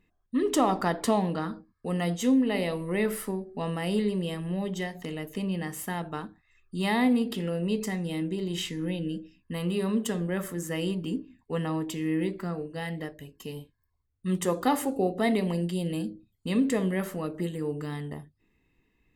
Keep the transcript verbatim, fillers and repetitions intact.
Mto wa Katonga una jumla ya urefu wa maili mia moja thelathini na saba, yaani kilomita mia mbili ishirini, na ndiyo mto mrefu zaidi unaotiririka Uganda pekee. Mto Kafu kwa upande mwingine ni mto mrefu wa pili Uganda.